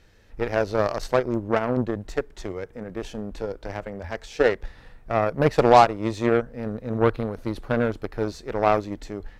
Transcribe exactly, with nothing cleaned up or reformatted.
It has a, a slightly rounded tip to it in addition to, to having the hex shape. Uh, it makes it a lot easier in, in working with these printers because it allows you to